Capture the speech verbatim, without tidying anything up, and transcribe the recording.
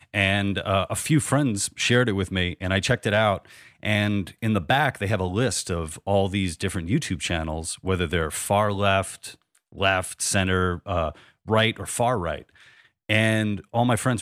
And uh, a few friends shared it with me, and I checked it out. And in the back, they have a list of all these different YouTube channels, whether they're far left, left, center, uh, right, or far right. And all my friends